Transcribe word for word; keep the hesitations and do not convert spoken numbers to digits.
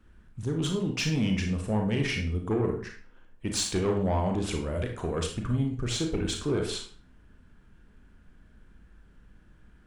There was little change in the formation of the gorge. It still wound its erratic course between precipitous cliffs.